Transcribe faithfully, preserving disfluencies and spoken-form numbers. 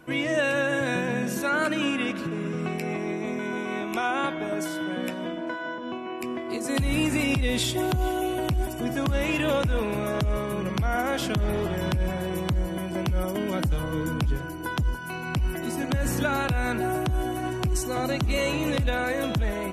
Yes, I need it clear, my best friend. Isn't easy to show with the weight of the world on my shoulders. I know I told you it's the best light I know. It's not a game that I am playing.